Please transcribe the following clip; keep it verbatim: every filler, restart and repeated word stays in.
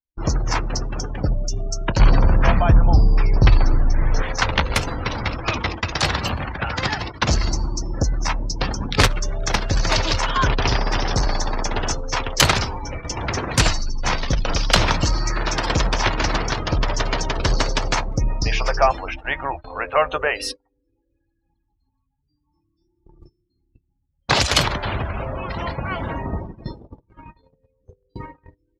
Stand by to move. Mission accomplished. Regroup. Return to base.